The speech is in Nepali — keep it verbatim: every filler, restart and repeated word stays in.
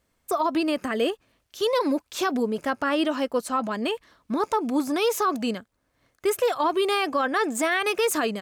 त्यस अभिनेताले किन मुख्य भूमिका पाइरहेको छ भन्ने म त बुझ्नै सक्दिनँ। त्यसले अभिनय गर्न जानेकै छैन।